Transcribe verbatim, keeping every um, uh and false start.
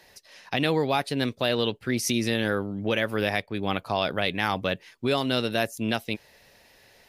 I know we're watching them play a little preseason or whatever the heck we want to call it right now, but we all know that that's nothing